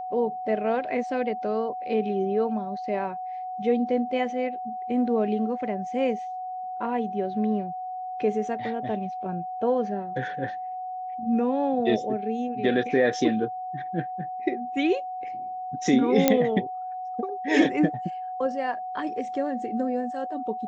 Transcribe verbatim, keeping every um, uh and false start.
O terror es sobre todo el idioma, o sea, yo intenté hacer en Duolingo francés. Ay, Dios mío, ¿qué es esa cosa tan espantosa? Yo, No, estoy- yo lo horrible. estoy haciendo. ¿Sí? Sí. No. Es, es, o sea, ay, es que avancé, no había avanzado tan poquito.